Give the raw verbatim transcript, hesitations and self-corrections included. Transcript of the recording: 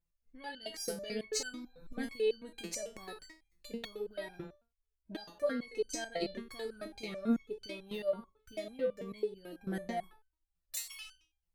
Rolex obedo cam ma kiyubo ki capat ki tung gweno dok polle kicato i dukan matino iteng yo pien yubene yot mada.